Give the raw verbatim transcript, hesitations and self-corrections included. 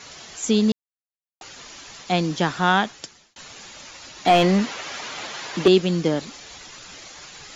Senior and Jahat and Devinder.